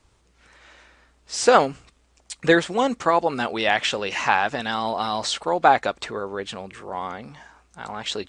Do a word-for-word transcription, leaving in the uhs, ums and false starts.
So there's one problem that we actually have, and I'll, I'll scroll back up to our original drawing. I'll actually